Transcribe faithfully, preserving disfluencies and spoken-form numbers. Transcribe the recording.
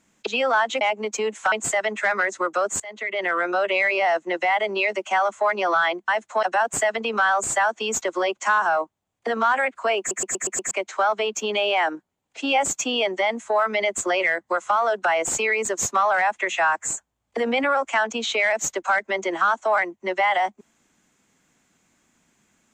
Geologic magnitude five point seven tremors were both centered in a remote area of Nevada near the California line, about seventy miles southeast of Lake Tahoe. The moderate quakes at twelve eighteen a m P S T and then four minutes later, were followed by a series of smaller aftershocks. The Mineral County Sheriff's Department in Hawthorne, Nevada,